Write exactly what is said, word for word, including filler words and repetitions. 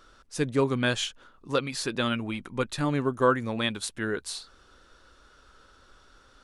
said Gilgamesh. "Let me sit down and weep, but tell me regarding the land of spirits."